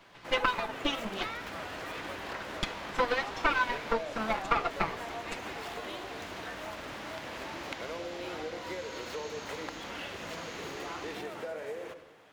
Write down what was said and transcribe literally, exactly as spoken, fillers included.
in my opinion. So let's try it with some more telephone.